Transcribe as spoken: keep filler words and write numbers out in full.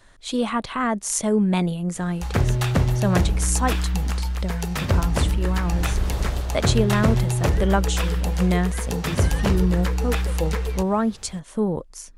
She had had so many anxieties, so much excitement during the past few hours, that she allowed herself the luxury of nursing these few more hopeful, brighter thoughts.